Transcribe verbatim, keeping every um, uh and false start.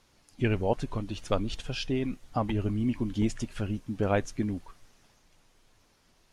Ihre Worte konnte ich zwar nicht verstehen, aber ihre Mimik und Gestik verrieten bereits genug.